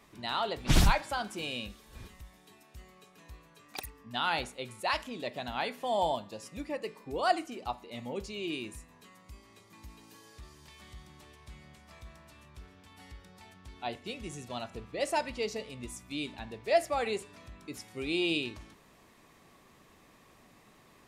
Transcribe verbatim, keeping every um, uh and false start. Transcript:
Now let me type something. Nice, exactly like an iPhone. Just look at the quality of the emojis. I think this is one of the best applications in this field, and the best part is it's free.